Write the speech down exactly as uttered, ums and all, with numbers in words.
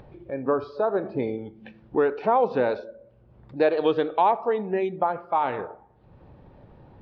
in verse seventeen, where it tells us that it was an offering made by fire.